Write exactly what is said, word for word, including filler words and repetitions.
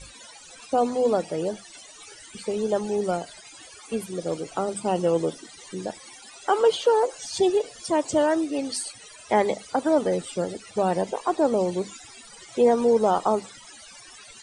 Şu an Muğla'dayım. İşte yine Muğla, İzmir olur, Antalya olur ikisinde. Ama şu an şehir çerçevem geniş. Yani Adana'da yaşıyorum bu arada. Adana olur. Yine Muğla, Antalya.